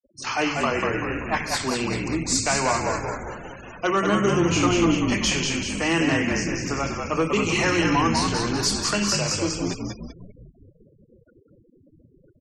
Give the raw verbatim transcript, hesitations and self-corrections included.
TIE Fighter, X-Wing, Luke Skywalker. I remember them showing me pictures in fan magazines of a, of a big hairy monster and this princess with